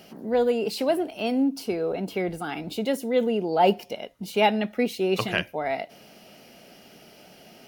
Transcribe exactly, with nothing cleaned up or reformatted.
really, she wasn't into interior design. She just really liked it. She had an appreciation okay. for it.